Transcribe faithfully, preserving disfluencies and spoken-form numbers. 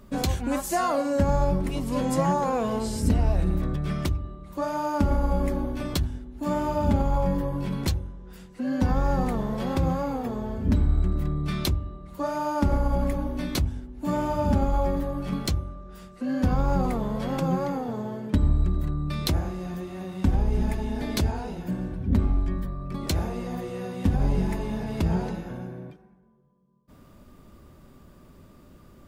Without love, whoa, whoa, whoa, no, whoa, whoa, no, yeah, yeah, yeah, yeah, yeah, yeah, yeah, yeah, yeah, yeah, yeah, yeah, yeah.